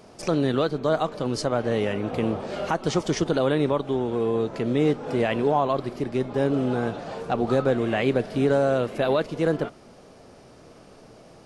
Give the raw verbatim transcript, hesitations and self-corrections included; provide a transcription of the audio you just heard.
اصلا الوقت اتضيع اكتر من سبع دقايق يعني. يمكن حتى شفت الشوط الاولاني برضو كميه يعني وقوع على الارض كتير جدا، ابو جبل واللعيبه كتيره في اوقات كتيره انت